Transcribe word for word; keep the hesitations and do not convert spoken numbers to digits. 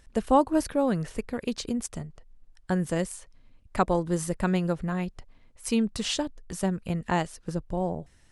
The fog was growing thicker each instant, and this, coupled with the coming of night, seemed to shut them in as with a pall.